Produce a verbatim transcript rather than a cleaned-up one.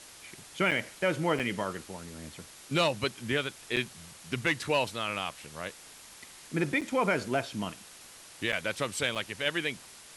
So anyway, that was more than you bargained for in your answer. No, but the other, it, the Big twelve's not an option, right? I mean, the Big twelve has less money. Yeah, that's what I'm saying. Like, if everything